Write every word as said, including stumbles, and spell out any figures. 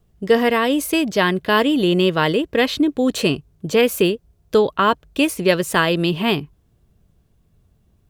गहराई से जानकारी लेने वाले प्रश्न पूछें जैसे तो आप किस व्यवसाय में हैं?